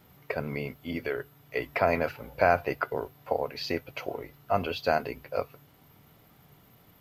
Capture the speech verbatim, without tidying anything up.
can mean either a kind of empathic or participatory understanding of